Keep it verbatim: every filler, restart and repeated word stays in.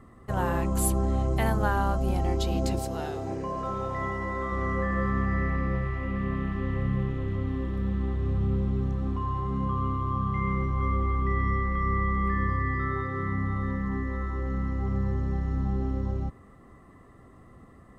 Relax and allow the energy to flow.